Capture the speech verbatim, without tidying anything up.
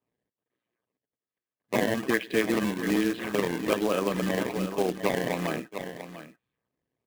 Volunteer Stadium is used for level elimination full ball only.